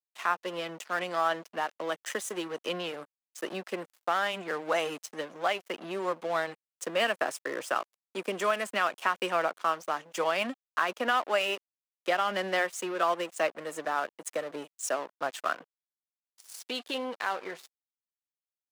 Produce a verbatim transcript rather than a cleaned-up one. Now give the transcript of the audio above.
tapping in, turning on to that electricity within you so that you can find your way to the life that you were born to manifest for yourself. You can join us now at kathyheller.com slash join. I cannot wait. Get on in there, see what all the excitement is about. It's going to be so much fun. Speaking out your